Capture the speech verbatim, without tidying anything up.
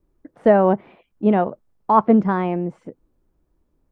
So, you know, oftentimes